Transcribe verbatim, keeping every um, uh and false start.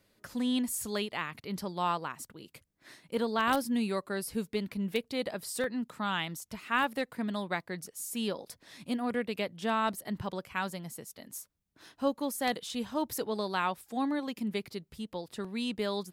Clean Slate Act into law last week. It allows New Yorkers who've been convicted of certain crimes to have their criminal records sealed in order to get jobs and public housing assistance. Hochul said she hopes it will allow formerly convicted people to rebuild